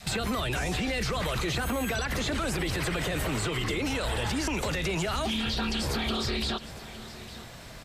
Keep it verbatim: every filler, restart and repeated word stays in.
J neun, ein Teenage-Robot, geschaffen, um galaktische Bösewichte zu bekämpfen. So wie den hier oder diesen oder den hier auch.